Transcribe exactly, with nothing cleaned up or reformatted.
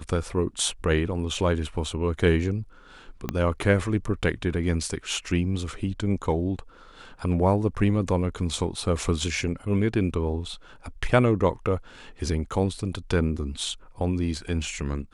with their throats sprayed on the slightest possible occasion, but they are carefully protected against extremes of heat and cold, and while the prima donna consults her physician only at intervals, a piano doctor is in constant attendance on these instruments.